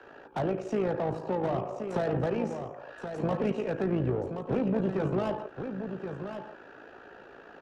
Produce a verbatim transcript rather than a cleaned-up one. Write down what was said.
Алексея Толстого «Царь Борис», смотрите это видео. Вы будете знать, вы будете знать